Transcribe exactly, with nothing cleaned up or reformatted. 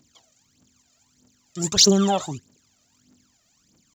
Ну пошла нахуй.